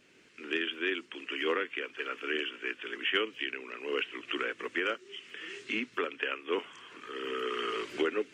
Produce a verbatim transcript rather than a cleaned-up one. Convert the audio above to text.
desde el punto y hora que Antena tres de Televisión tiene una nueva estructura de propiedad y planteando, eh, bueno,